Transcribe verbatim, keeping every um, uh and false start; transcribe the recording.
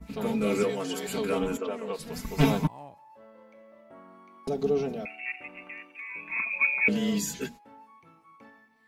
Będę roman jest przegrany za prosto z Poznania. Zagrożenia. Lis.